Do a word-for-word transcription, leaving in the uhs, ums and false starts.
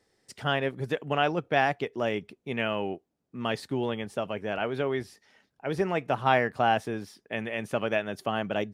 it's kind of, because when I look back at like, you know, my schooling and stuff like that, I was always, I was in like the higher classes and, and stuff like that. And that's fine. But I